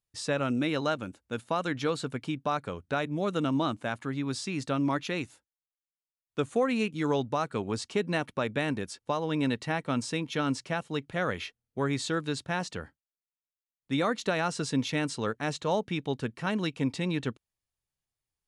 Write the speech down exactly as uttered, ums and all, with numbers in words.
said on May eleventh that Father Joseph Akit Bako died more than a month after he was seized on March eighth. The forty-eight-year-old Bako was kidnapped by bandits following an attack on Saint John's Catholic Parish, where he served as pastor. The Archdiocesan Chancellor asked all people to kindly continue to